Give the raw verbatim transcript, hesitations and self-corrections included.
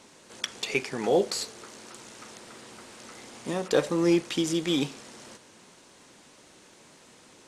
take your molds. Yeah, definitely P Z B.